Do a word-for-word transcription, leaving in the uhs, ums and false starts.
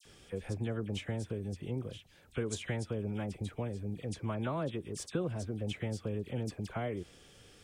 It has never been translated into English, but it was translated in the nineteen twenties, and, and to my knowledge, it, it still hasn't been translated in its entirety.